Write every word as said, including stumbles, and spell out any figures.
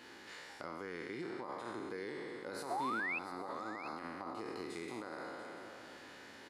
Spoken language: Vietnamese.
Về hiệu quả trong thực tế, sau khi mà hàng loạt văn bản nhằm hoàn thiện thể chế trong đảng